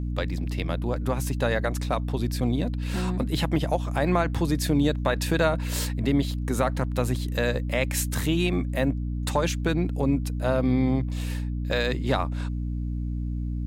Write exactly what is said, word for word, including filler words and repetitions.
bei diesem Thema. Du, du hast dich da ja ganz klar positioniert. Mhm. Und ich habe mich auch einmal positioniert bei Twitter, indem ich gesagt habe, dass ich äh, extrem enttäuscht bin und ähm, äh, ja...